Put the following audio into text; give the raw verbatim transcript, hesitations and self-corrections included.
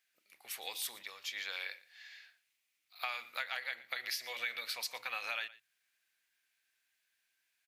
Kufu odsúdil, čiže a ak, ak, ak by si možno niekto chcel Skokana zahradiť